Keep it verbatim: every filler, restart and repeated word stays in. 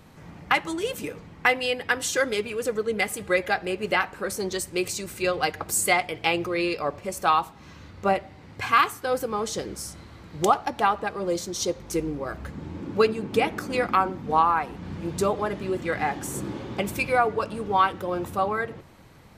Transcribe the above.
I believe you. I mean, I'm sure maybe it was a really messy breakup. Maybe that person just makes you feel like upset and angry or pissed off. But past those emotions, what about that relationship didn't work? When you get clear on why you don't want to be with your ex and figure out what you want going forward,